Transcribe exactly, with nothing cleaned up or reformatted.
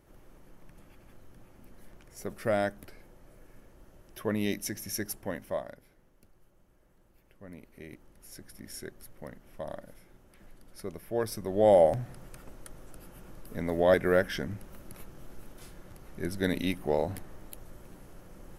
subtract twenty-eight sixty-six point five. twenty-eight sixty-six point five. So the force of the wall in the y direction is going to equal